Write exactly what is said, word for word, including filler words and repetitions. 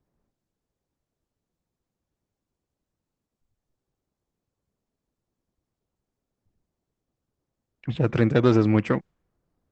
O sea, treinta y dos es mucho.